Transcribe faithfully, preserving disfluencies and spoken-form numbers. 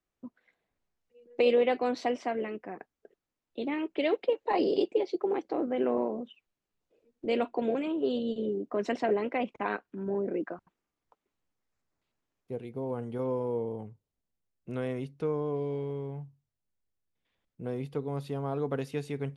pero era con salsa blanca. Eran, creo que espagueti, así como estos de los, de los comunes y con salsa blanca está muy rico. Qué rico, weón. Yo no he visto, no he visto cómo se llama algo parecido así con